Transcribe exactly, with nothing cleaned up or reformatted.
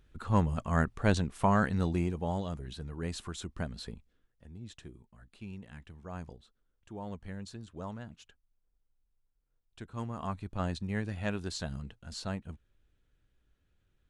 Tacoma are at present far in the lead of all others in the race for supremacy, and these two are keen, active rivals, to all appearances well matched. Tacoma occupies near the head of the sound a site of